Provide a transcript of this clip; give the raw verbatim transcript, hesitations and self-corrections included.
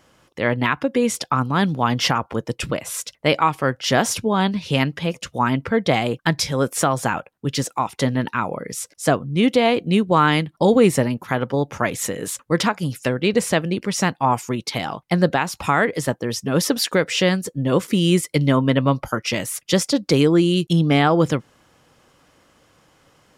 They're a Napa-based online wine shop with a twist. They offer just one hand-picked wine per day until it sells out, which is often in hours. So new day, new wine, always at incredible prices. We're talking thirty to seventy percent off retail. And the best part is that there's no subscriptions, no fees, and no minimum purchase. Just a daily email with a